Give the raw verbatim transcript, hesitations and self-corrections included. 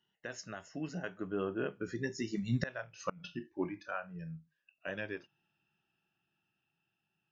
Das Nafusa-Gebirge befindet sich im Hinterland von Tripolitanien, einer der